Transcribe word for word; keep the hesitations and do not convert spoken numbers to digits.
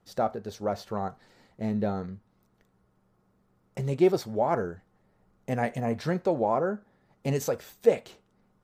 stopped at this restaurant, and um, and they gave us water, and I and I drink the water, and it's like thick,